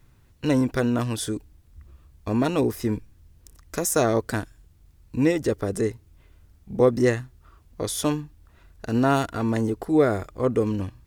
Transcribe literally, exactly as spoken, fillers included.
na nyimpa no n'ahosu. Ɔman a ofim, kasa a ɔka, n'egyapade, bɔbea, ɔsom anaa amanyɔkuw a ɔdɔm no.